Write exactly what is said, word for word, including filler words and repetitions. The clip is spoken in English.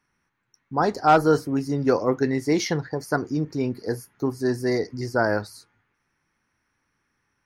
Might others within your organization have some inkling as to these desires?